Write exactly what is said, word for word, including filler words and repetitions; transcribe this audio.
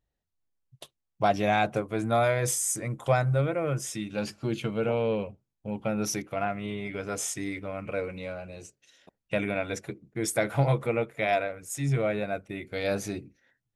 Vallenato, pues no de vez en cuando, pero sí lo escucho, pero como cuando estoy con amigos, así, como en reuniones, que a algunos les gu- gusta como colocar, sí, su vallenatico y así.